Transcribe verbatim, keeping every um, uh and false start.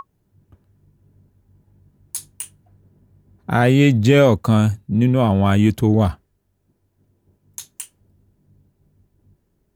Ayé jẹ́ ọ̀kan nínú àwọn ayé tó wà.